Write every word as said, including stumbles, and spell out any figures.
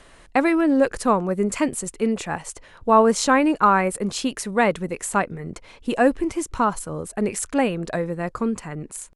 Everyone looked on with intensest interest, while with shining eyes and cheeks red with excitement, he opened his parcels and exclaimed over their contents.